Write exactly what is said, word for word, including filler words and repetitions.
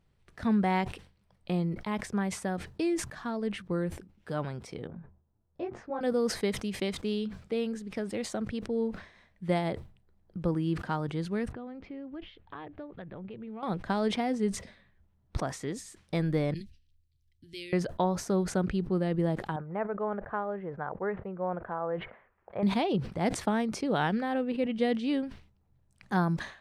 come back and ask myself, is college worth going to? It's one of those fifty-fifty things, because there's some people that believe college is worth going to, which I don't, don't get me wrong. College has its pluses. And then there's also some people that be like, I'm never going to college. It's not worth me going to college. And hey, that's fine too. I'm not over here to judge you. Um,